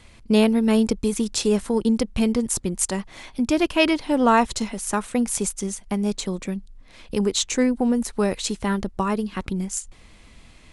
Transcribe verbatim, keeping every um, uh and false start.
Nan remained a busy, cheerful, independent spinster and dedicated her life to her suffering sisters and their children, in which true woman's work she found abiding happiness.